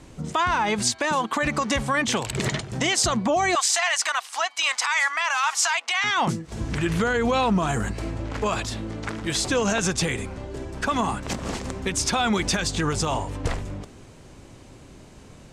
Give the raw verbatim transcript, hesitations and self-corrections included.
five spell critical differential. This arboreal set is gonna flip the entire meta upside down! You did very well, Myron. But you're still hesitating. Come on. It's time we test your resolve.